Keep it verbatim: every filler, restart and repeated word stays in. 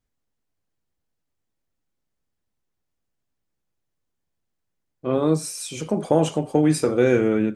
Euh, je comprends, je comprends, oui, c'est vrai, euh, il y a